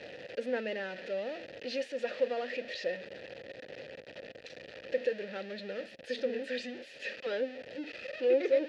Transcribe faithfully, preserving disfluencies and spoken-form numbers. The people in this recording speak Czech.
Znamená to, že se zachovala chytře. Tak to je druhá možnost. Chceš tomu něco říct? Ne.